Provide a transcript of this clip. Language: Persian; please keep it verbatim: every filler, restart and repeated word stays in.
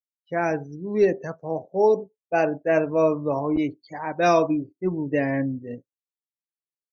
که از روی تفاخر بر دروازه‌های کعبه آویخته بودند.